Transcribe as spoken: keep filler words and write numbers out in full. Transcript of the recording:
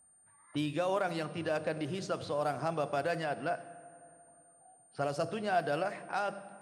Tiga orang yang tidak akan dihisab seorang hamba padanya adalah, salah satunya adalah